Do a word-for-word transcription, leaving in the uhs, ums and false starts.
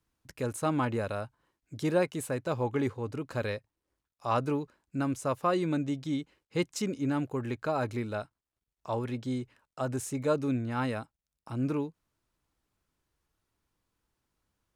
ಕೆಲ್ಸಾ ಮಾಡ್ಯಾರ, ಗಿರಾಕಿ ಸೈತ ಹೊಗಳಿಹೋದ್ರು ಖರೇ ಆದ್ರೂ ನಮ್ ಸಫಾಯಿ ಮಂದಿಗಿ ಹೆಚ್ಚಿನ್ ಇನಾಮ್ ಕೊಡ್ಲಿಕ್ಕ ಆಗ್ಲಿಲ್ಲಾ, ಅವ್ರಿಗಿ ಅದ್ ಸಿಗದು ನ್ಯಾಯ, ಅಂದ್ರೂ.